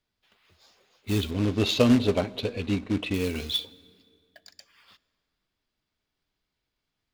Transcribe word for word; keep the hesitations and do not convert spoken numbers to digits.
He is one of the sons of actor Eddie Gutierrez.